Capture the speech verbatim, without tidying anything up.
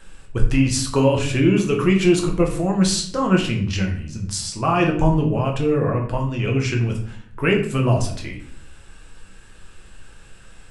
With these skull shoes, the creatures could perform astonishing journeys and slide upon the water or upon the ocean with great velocity.